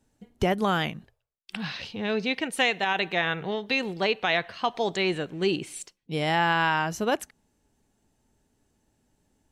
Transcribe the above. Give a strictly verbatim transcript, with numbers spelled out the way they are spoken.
deadline. You know, you can say that again. We'll be late by a couple days at least. Yeah, so that's